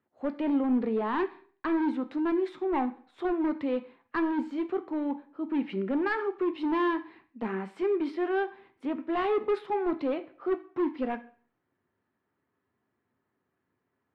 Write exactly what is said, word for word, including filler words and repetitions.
Hotel लन्ड्रिया आंनि जथुमानि समाव सम मथे आंनि जिफोरखौ होफैफिनगोन ना होफैफिना दासिम बिसोरो जेब्लायबो सम मथे होफैफेराखै।